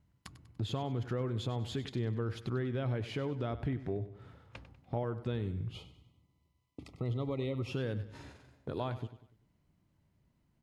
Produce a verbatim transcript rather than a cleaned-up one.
The psalmist wrote in Psalm sixty and verse three, Thou hast showed thy people hard things. Friends, nobody ever said that life is